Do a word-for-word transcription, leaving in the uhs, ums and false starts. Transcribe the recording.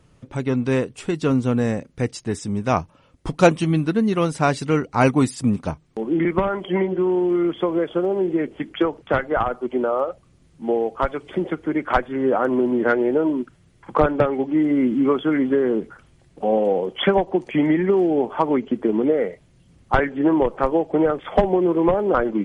파견돼 최전선에 배치됐습니다. 북한 주민들은 이런 사실을 알고 있습니까? 일반 주민들 속에서는 이제 직접 자기 아들이나 뭐 가족 친척들이 가지 않는 이상에는 북한 당국이 이것을 이제 어 최고급 비밀로 하고 있기 때문에 알지는 못하고 그냥 소문으로만 알고